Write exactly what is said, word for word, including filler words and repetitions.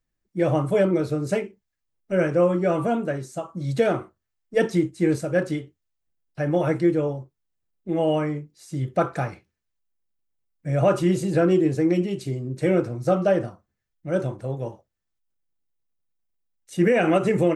約翰福音嘅信息，我嚟到約翰福音第十二章一節至到十一節，題目係叫做愛是不計。未開始思想呢段聖經之前，請我同心低頭，我一同禱告。慈悲人我天父，我